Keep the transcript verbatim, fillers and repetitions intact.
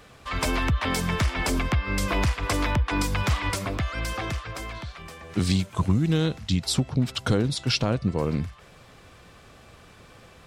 Wie Grüne die Zukunft Kölns gestalten wollen.